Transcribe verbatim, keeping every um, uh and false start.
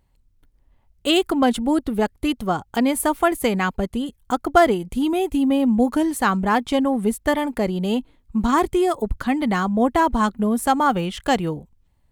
એક મજબૂત વ્યક્તિત્વ અને સફળ સેનાપતિ, અકબરે ધીમે ધીમે મુઘલ સામ્રાજ્યનું વિસ્તરણ કરીને ભારતીય ઉપખંડના મોટાભાગનો સમાવેશ કર્યો.